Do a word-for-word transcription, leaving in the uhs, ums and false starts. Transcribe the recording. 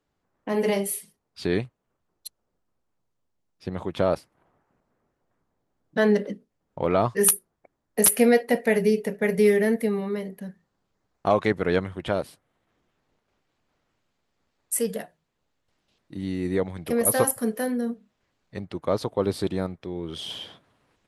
Andrés, Sí, sí me escuchabas. Andrés, Hola. es, es que me te perdí, te perdí durante un momento. Ah, ok, pero ya me escuchabas. Sí, ya. Y digamos, en tu ¿Qué me caso, estabas contando? en tu caso, ¿cuáles serían tus,